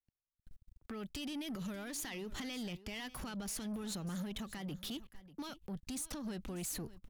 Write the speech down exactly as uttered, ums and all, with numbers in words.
প্ৰতিদিনে ঘৰৰ চাৰিওফালে লেতেৰা খোৱা বাচনবোৰ জমা হৈ থকা দেখি মই অতিষ্ঠ হৈ পৰিছোঁ।